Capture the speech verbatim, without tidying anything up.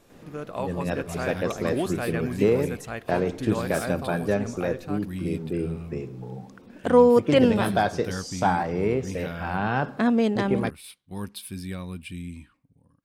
wird, auch aus der Zeit, oder ein Großteil der Musik aus der Zeit kommt, die Leute einfach aus ihrem Alltag. Rutin, Pak. Amin, amin. Sports physiology.